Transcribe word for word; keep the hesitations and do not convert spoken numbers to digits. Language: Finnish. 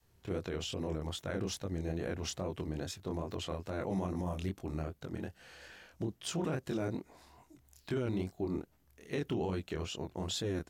työtä, jossa on olemassa edustaminen ja edustautuminen sit omalta osaltaan ja oman maan lipun näyttäminen. Mutta suurlähettilään työn niin kun etuoikeus on, on se, että